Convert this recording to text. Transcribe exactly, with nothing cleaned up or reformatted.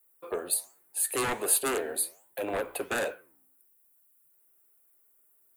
slippers, scaled the stairs, and went to bed.